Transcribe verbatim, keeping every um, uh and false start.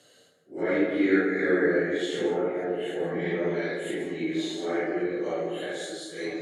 White Deer Area Historical Tornado Activities slightly above Texas State